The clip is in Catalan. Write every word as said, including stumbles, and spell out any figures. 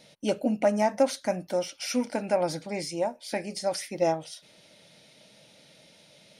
i acompanyat dels cantors surten de l'església seguits dels fidels.